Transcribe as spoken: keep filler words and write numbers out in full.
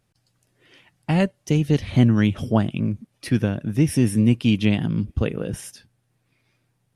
Add David Henry Hwang to the This Is Nicky Jam playlist.